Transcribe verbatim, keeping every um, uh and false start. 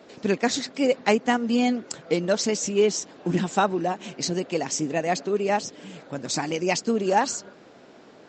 Pero el caso es que hay también, eh, no sé si es una fábula, eso de que la sidra de Asturias, cuando sale de Asturias,